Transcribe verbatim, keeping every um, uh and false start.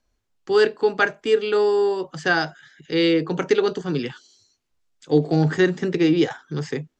poder compartirlo, o sea, eh, compartirlo con tu familia o con gente, gente que vivía, no sé.